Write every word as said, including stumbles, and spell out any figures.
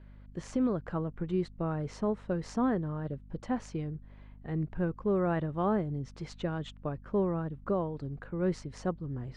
The similar color produced by sulfocyanide of potassium and perchloride of iron is discharged by chloride of gold and corrosive sublimate.